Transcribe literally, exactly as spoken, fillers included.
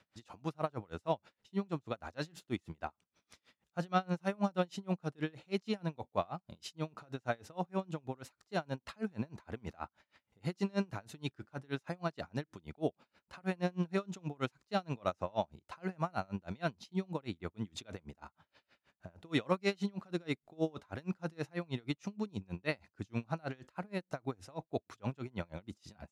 전부 사라져버려서 신용점수가 낮아질 수도 있습니다. 하지만 사용하던 신용카드를 해지하는 것과 신용카드사에서 회원 정보를 삭제하는 탈회는 다릅니다. 해지는 단순히 그 카드를 사용하지 않을 뿐이고 탈회는 회원 정보를 삭제하는 거라서 탈회만 안 한다면 신용거래 이력은 유지가 됩니다. 또 여러 개의 신용카드가 있고 다른 카드의 사용 이력이 충분히 있는데 그중 하나를 탈회했다고 해서 꼭 부정적인 영향을 미치진 않습니다.